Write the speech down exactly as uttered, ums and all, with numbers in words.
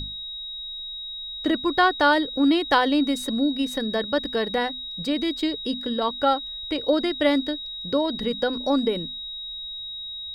त्रिपुटा ताल उ'नें तालें दे समूह् गी संदर्भत करदा ऐ जेह्‌दे च इक लौह्‌का ते ओह्‌दे परैंत्त दो धृतम होंदे न।